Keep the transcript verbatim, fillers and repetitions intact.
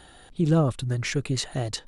He laughed and then shook his head.